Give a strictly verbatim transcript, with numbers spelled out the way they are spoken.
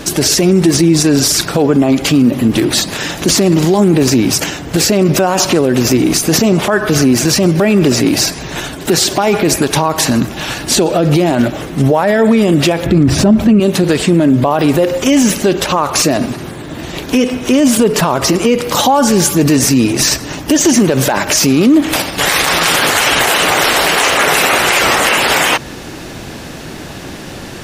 The same diseases COVID nineteen induced, the same lung disease, the same vascular disease, the same heart disease, the same brain disease. The spike is the toxin. So again, why are we injecting something into the human body that is the toxin? It is the toxin. It causes the disease. This isn't a vaccine.